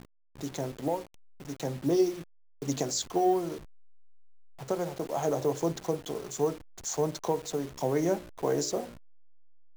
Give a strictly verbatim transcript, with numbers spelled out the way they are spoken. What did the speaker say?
they can block, they can play, they can score. اعتقد هتبقى حلوه، هتبقى فرونت كورت فرونت فرونت كورت سوري قويه كويسه.